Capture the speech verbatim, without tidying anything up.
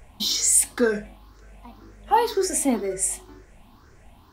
Just go. How are you supposed to say this?